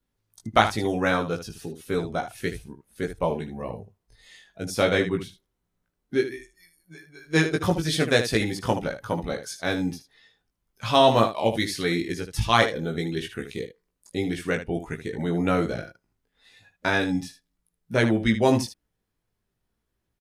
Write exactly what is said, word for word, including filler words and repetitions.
batting all-rounder to fulfil that fifth fifth bowling role. And so they would... The, the, the composition of their team is complex, complex, and Harmer, obviously, is a titan of English cricket, English red ball cricket, and we all know that. And they will be wanting